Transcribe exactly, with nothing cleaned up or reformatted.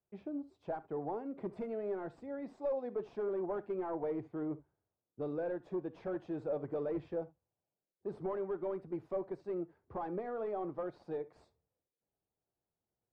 Chapter one, continuing in our series, slowly but surely working our way through the letter to the churches of Galatia. This morning we're going to be focusing primarily on verse six.